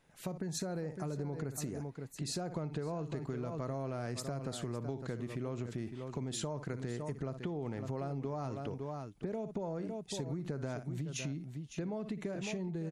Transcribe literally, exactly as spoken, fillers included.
Fa pensare alla democrazia. Chissà quante volte quella parola è stata sulla bocca di filosofi come Socrate e Platone, volando alto, però poi, seguita da V C, demotica scende